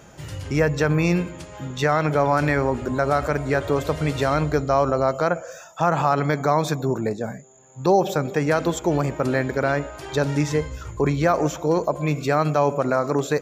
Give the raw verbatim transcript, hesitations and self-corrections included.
या ज़मीन जान गंवाने लगाकर या तो अपनी जान के दाव लगाकर हर हाल में गांव से दूर ले जाएं। दो ऑप्शन थे, या तो उसको वहीं पर लैंड कराएं जल्दी से, और या उसको अपनी जान दाव पर लगाकर उसे